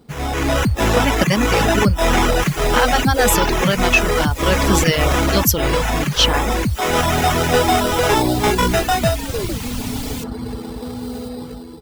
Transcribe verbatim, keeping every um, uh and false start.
בוא נקדם את הארגון. אבל מה לעשות, קורה משהו בפרויקט הזה לא צולל, הוא נכשל.